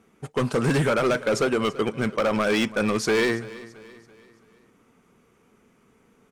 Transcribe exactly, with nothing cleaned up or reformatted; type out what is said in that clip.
Con tal de llegar a la casa yo me pego una emparamadita, no sé.